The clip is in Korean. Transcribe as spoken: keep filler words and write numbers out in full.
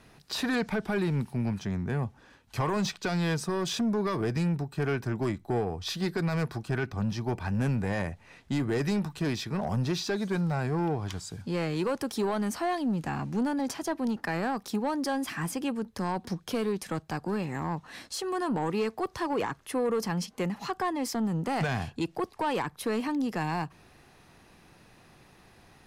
칠일팔팔 님 궁금증인데요. 결혼식장에서 신부가 웨딩 부케를 들고 있고 식이 끝나면 부케를 던지고 받는데 이 웨딩 부케 의식은 언제 시작이 됐나요? 하셨어요. 예, 이것도 기원은 서양입니다. 문헌을 찾아보니까요. 기원전 사 세기부터 부케를 들었다고 해요. 신부는 머리에 꽃하고 약초로 장식된 화관을 썼는데 네. 이 꽃과 약초의 향기가